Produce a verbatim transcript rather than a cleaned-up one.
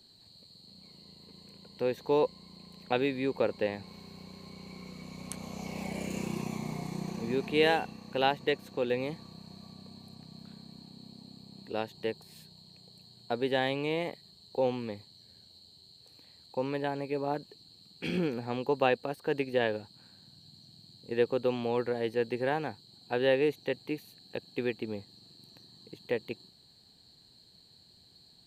तो इसको अभी व्यू करते हैं। व्यू किया, क्लास टेक्स्ट खोलेंगे, क्लास टेक्स्ट। अभी जाएंगे कॉम में। कॉम में जाने के बाद हमको बाईपास का दिख जाएगा, ये देखो दो मोड राइजर दिख रहा है ना। अब जाएगा स्टैटिक्स एक्टिविटी में, स्टैटिक